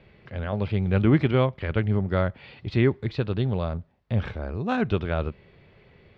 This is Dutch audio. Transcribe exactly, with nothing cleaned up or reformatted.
En de ander ging, dan doe ik het wel, krijg het ook niet voor elkaar. Ik zei, joh, ik zet dat ding wel aan. En geluid dat eruit